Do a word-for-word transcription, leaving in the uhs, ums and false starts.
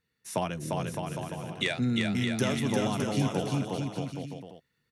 thought it thought it thought it. Thought it. Yeah, yeah, yeah. It does with a lot of people.